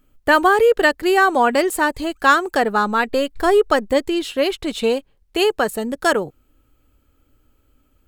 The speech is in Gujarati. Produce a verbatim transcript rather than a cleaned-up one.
તમારી પ્રક્રિયા મૉડલ સાથે કામ કરવા માટે કઈ પદ્ધતિ શ્રેષ્ઠ છે તે પસંદ કરો.